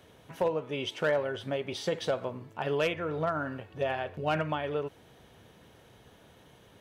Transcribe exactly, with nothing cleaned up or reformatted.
full of these trailers, maybe six of them. I later learned that one of my little